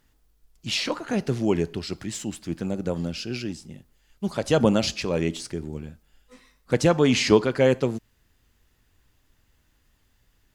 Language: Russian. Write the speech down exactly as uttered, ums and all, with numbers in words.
Еще какая-то воля тоже присутствует иногда в нашей жизни. Ну, хотя бы наша человеческая воля. Хотя бы еще какая-то